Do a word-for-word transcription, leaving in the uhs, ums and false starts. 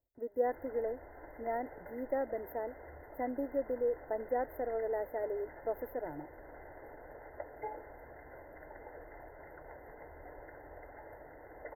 വിദ്യാർത്ഥികളെ, ഞാൻ ഗീത ബൻസാൽ, ചണ്ഡീഗഡിലെ പഞ്ചാബ് സർവകലാശാലയിൽ പ്രൊഫസറാണ്.